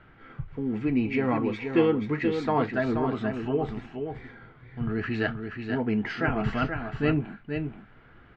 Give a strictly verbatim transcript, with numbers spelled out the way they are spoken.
From Vinnie Gerard was third, Bridget Size, David Robertson fourth. Wonder if he's a Robin Trower fan. Then, then